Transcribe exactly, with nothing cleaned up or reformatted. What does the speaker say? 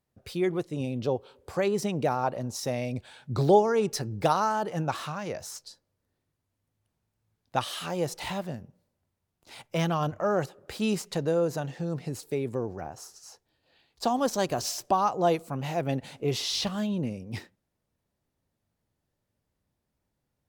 appeared with the angel, praising God and saying, "Glory to God in the highest, the highest heaven, and on earth peace to those on whom his favor rests." It's almost like a spotlight from heaven is shining